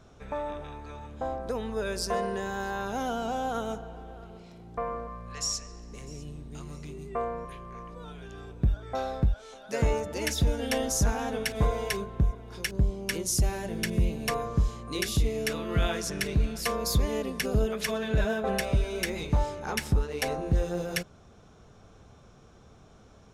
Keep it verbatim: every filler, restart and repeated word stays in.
Don't listen now. Listen, baby. There is this feeling inside of me, inside of me. This shit don't rise in me, so I swear to God I'm falling in love with me. I'm fully in love.